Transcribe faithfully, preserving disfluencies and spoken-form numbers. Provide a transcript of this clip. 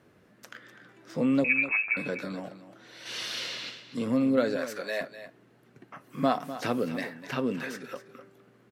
そんなこと書いたのにほんぐらいじゃないですかね。まあ多分ね多分ですけど